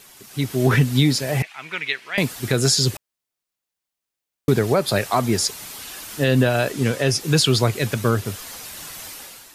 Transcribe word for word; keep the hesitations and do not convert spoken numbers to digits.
people would use it. Hey, I'm going to get ranked because this is a with their website, obviously. And, uh, you know, as this was like at the birth of